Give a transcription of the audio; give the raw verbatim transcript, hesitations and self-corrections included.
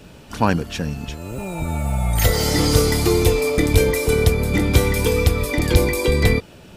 climate change.